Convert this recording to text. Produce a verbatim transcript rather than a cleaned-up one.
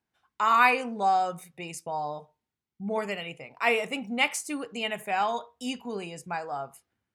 I love baseball more than anything. I, I think next to the N F L, equally is my love